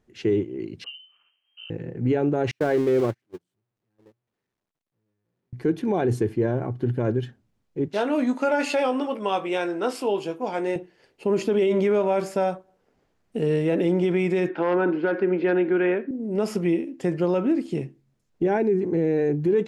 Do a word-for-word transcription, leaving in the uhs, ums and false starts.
şey bir anda aşağı inmeye başlıyor. Yani, kötü maalesef ya Abdülkadir. Hiç... Yani o yukarı aşağı anlamadım abi. Yani nasıl olacak o? Hani sonuçta bir engebe varsa e, yani engebeyi de tamamen düzeltemeyeceğine göre nasıl bir tedbir alabilir ki? Yani e, direkt